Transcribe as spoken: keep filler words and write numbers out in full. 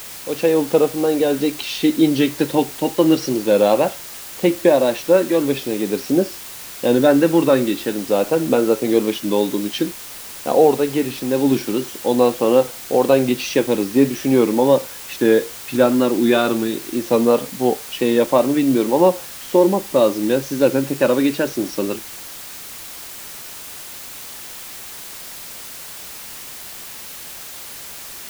O çay yolu tarafından gelecek kişi inecekte top, toplanırsınız beraber. Tek bir araçla Gölbaşı'na gelirsiniz. Yani ben de buradan geçerim zaten. Ben zaten Gölbaşı'nda olduğum için. Yani orada girişinde buluşuruz. Ondan sonra oradan geçiş yaparız diye düşünüyorum ama işte planlar uyar mı, insanlar bu şeyi yapar mı bilmiyorum ama sormak lazım ya. Siz zaten tek araba geçersiniz sanırım.